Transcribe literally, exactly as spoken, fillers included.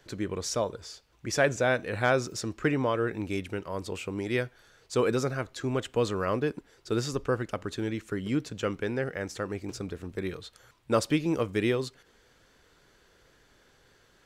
to be able to sell this. Besides that, it has some pretty moderate engagement on social media, so it doesn't have too much buzz around it. So this is the perfect opportunity for you to jump in there and start making some different videos. Now, speaking of videos,